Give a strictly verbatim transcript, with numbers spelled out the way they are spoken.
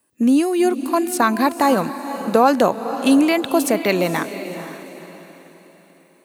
New York ᱠᱷᱚᱱ ᱥᱟᱸᱜᱷᱟᱨ ᱛᱟᱭᱚᱢ ᱫᱚᱞ ᱫᱚ ᱤᱝᱞᱮᱱᱰ ᱠᱚ ᱥᱮᱴᱮᱨ ᱞᱮᱱᱟ ᱾